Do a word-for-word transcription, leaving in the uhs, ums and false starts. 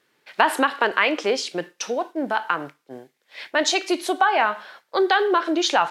Was macht man eigentlich mit toten Beamten? Man schickt sie zu Bayer und dann machen die Schlaf.